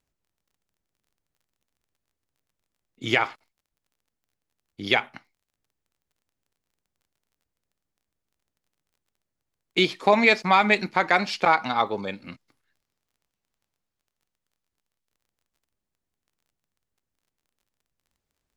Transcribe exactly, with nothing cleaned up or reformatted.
Ja, ja. Ich komme jetzt mal mit ein paar ganz starken Argumenten.